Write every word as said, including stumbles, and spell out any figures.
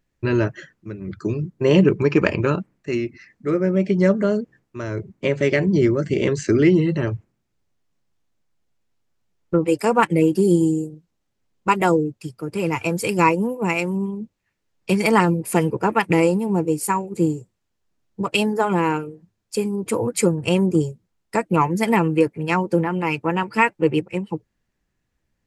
nên là mình cũng né được mấy cái bạn đó. Thì đối với mấy cái nhóm đó mà em phải gánh nhiều á thì em xử lý như thế nào? Đối với các bạn đấy thì ban đầu thì có thể là em sẽ gánh và em em sẽ làm một phần của các bạn đấy, nhưng mà về sau thì bọn em do là trên chỗ trường em thì các nhóm sẽ làm việc với nhau từ năm này qua năm khác, bởi vì bọn em học